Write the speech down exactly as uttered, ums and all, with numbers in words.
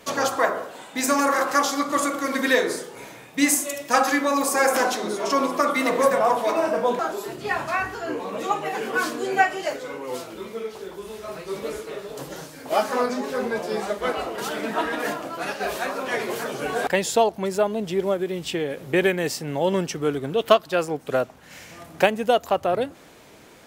Кашпай, биз аларга каршылык көрсөткөндү билебиз. Биз тажрыйбалуу саясатчыбыз. Ошондуктан бийлик бизден коркпойт. Судья бардыгын жооп бере турган күн да келет. Конституциялык мыйзамдын жыйырма биринчи беренесинин онунчу бөлүгүндө так жазылып турат. Кандидат катары